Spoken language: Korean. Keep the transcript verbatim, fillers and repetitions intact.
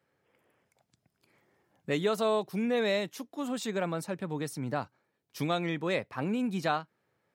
네, 이어서 국내외 축구 소식을 한번 살펴보겠습니다. 중앙일보의 박린 기자.